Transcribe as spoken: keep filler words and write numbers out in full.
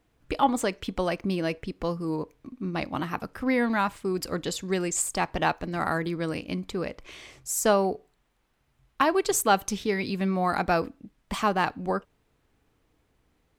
almost like people like me, like people who might want to have a career in raw foods or just really step it up and they're already really into it. So I would just love to hear even more about how that works.